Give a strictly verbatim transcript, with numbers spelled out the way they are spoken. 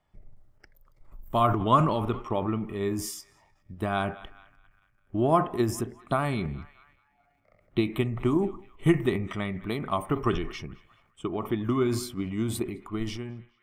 Part one of the problem is that what is the time taken to hit the inclined plane after projection? So what we'll do is we'll use the equation